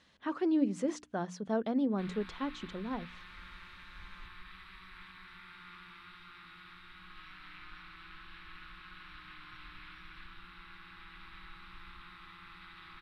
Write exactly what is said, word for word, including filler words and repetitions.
How can you exist thus without anyone to attach you to life?